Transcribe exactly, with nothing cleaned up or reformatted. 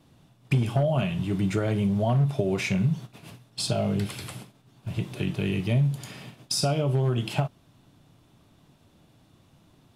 behind, you'll be dragging one portion. So if I hit D D again, say I've already cut